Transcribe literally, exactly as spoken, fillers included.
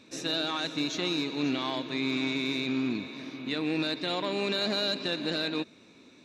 الساعة شيء عظيم يوم ترونها تذهل